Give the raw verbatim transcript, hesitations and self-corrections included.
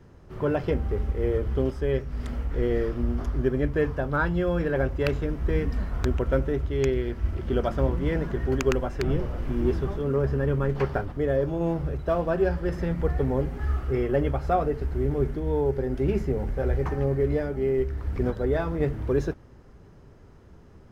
con la gente. Eh, entonces, eh, independiente del tamaño y de la cantidad de gente, lo importante es que, es que lo pasamos bien, es que el público lo pase bien, y esos son los escenarios más importantes. Mira, hemos estado varias veces en Puerto Montt. Eh, el año pasado, de hecho, estuvimos y estuvo prendidísimo. O sea, la gente no quería que, que nos vayamos, y es, por eso